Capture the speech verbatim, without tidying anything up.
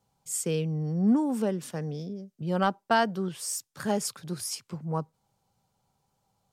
C'est une nouvelle famille. Il n'y en a pas d'aussi, presque d'aussi pour moi